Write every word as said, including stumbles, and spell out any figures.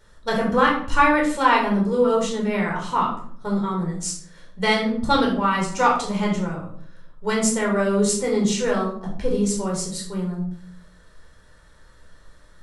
Like a black pirate flag on the blue ocean of air, a hawk hung ominous, then, plummet-wise, dropped to the hedgerow, whence there rose, thin and shrill, a piteous voice of squealing.